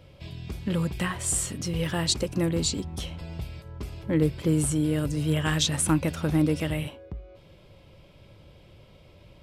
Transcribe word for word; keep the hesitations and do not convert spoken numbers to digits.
L'audace du virage technologique. Le plaisir du virage à cent quatre-vingts degrés.